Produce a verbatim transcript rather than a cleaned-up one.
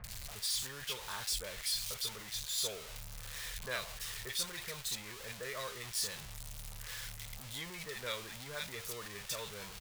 the spiritual aspects of somebody's soul. Now, if somebody comes to you and they are in sin, you need to know that you have the authority to tell them,